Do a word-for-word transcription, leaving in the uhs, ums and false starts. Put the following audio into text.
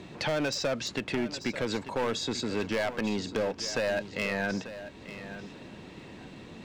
ton of substitutes because, of course, this is a Japanese-built set, and